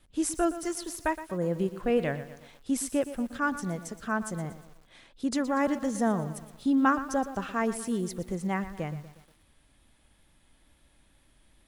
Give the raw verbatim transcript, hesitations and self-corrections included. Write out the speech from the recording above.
He spoke disrespectfully of the equator. He skipped from continent to continent. He derided the zones. He mopped up the high seas with his napkin.